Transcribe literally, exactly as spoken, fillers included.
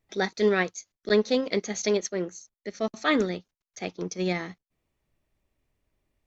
left and right, blinking and testing its wings, before finally taking to the air.